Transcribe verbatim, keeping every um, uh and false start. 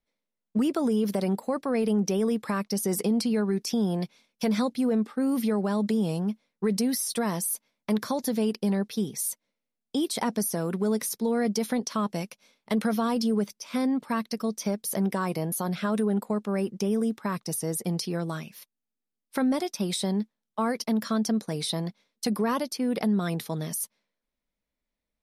We believe that incorporating daily practices into your routine can help you improve your well-being, reduce stress, and cultivate inner peace. Each episode will explore a different topic and provide you with ten practical tips and guidance on how to incorporate daily practices into your life. From meditation, art and contemplation, to gratitude and mindfulness,